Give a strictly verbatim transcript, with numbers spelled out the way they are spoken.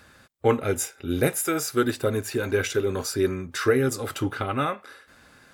Und als letztes würde ich dann jetzt hier an der Stelle noch sehen Trails of Tucana.